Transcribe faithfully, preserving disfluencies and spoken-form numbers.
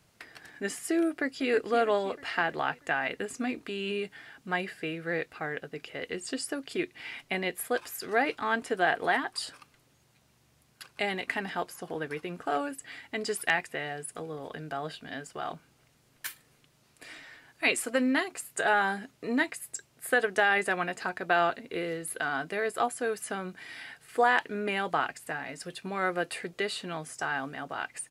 This super cute little padlock die. This might be my favorite part of the kit. It's just so cute. And it slips right onto that latch. And it kind of helps to hold everything closed and just acts as a little embellishment as well. Alright, so the next, uh, next set of dies I want to talk about is uh, there is also some flat mailbox dies, which are more of a traditional style mailbox.